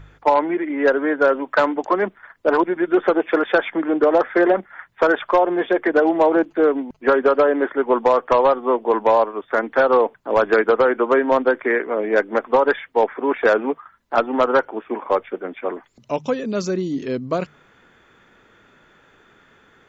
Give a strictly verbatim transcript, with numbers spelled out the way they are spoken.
پامیر ایرویز از او کم بکنیم. در حدود دویست و چهل و شش میلیون دلار فعلا سرش کار میشه که در اون مورد جایدادهای مثل گلبهار تاورز و گلبهار سنتر و, و جایدادهای دبی مانده که یک مقدارش با فروش از او از اون مدرک وصول خواهد شد انشالله. آقای نظری، بر